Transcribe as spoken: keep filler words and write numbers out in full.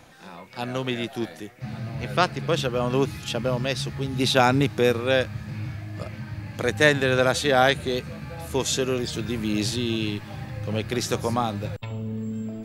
ah, okay, a nome okay, di okay. tutti. Infatti poi ci abbiamo, dovuto, ci abbiamo messo quindici anni per pretendere dalla S I A E che fossero risuddivisi come Cristo comanda.